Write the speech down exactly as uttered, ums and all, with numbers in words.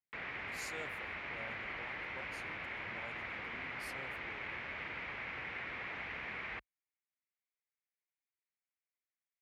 A surfer wearing a black wetsuit and riding a green surfboard.